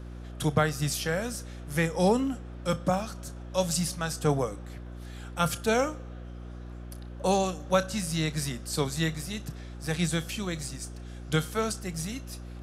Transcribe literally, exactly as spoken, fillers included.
to buy these shares, they own a part of this masterwork. After, or what is the exit? So the exit, there is a few exits. The first exit